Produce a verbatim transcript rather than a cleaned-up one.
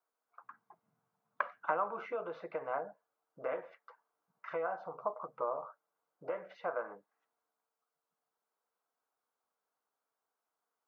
À l'embouchure de ce canal, Delft créa son propre port, Delfshaven.